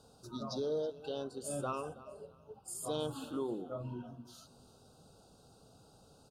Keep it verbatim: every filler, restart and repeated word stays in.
Didier quinze cents Saint-Flour.